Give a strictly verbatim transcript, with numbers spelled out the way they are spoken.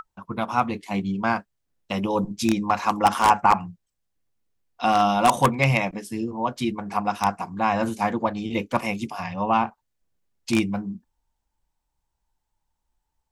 คุณภาพเหล็กไทยดีมากแต่โดนจีนมาทำราคาต่ำเอ่อแล้วคนก็แห่ไปซื้อเพราะว่าจีนมันทำราคาต่ำได้แล้วสุดท้ายทุกวันนี้เหล็กก็แพงชิบหายเพราะว่าจีนมัน